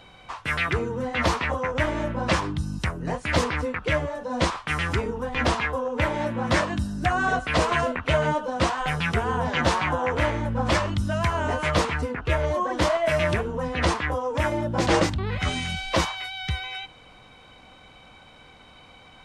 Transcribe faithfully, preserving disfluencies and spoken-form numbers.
You and I forever. Let's stay together. You and I forever. Let's stay together. You and I forever. Let's stay together. You and I forever.